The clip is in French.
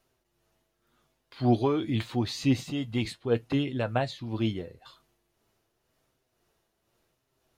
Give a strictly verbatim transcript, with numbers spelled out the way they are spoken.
Pour eux, il faut cesser d'exploiter la masse ouvrière.